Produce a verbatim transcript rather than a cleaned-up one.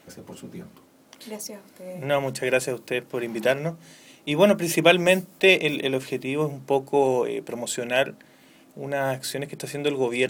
Gracias por su tiempo. Gracias a ustedes. No, muchas gracias a ustedes por invitarnos. Y bueno, principalmente el, el objetivo es un poco eh, promocionar unas acciones que está haciendo el gobierno